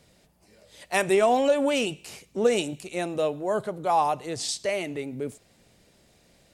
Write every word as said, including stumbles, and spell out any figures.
And the only weak link in the work of God is standing before.